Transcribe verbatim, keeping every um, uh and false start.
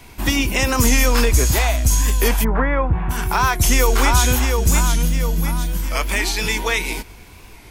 Feet in them heel niggas. Yeah. If you real, I kill with you. I kill with you. I'm patiently waiting.